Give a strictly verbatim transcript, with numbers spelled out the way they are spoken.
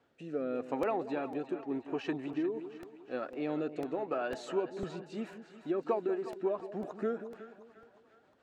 Puis, euh, enfin voilà, on se dit à bientôt pour une prochaine vidéo. Euh, et en attendant, bah, sois positif. Il y a encore de l'espoir pour que